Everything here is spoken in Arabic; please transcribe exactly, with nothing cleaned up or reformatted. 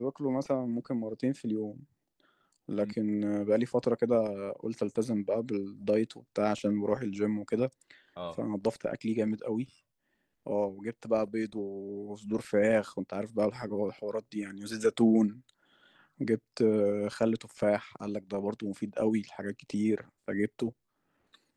باكله مثلا ممكن مرتين في اليوم، لكن بقالي فترة كده قلت التزم بقى بالدايت وبتاع عشان بروح الجيم وكده، اه فنضفت اكلي جامد قوي. اه وجبت بقى بيض وصدور فراخ وانت عارف بقى الحاجة والحوارات دي يعني، وزيت زيتون. جبت آه، خل تفاح، قال لك ده برضو مفيد قوي لحاجات كتير فجبته.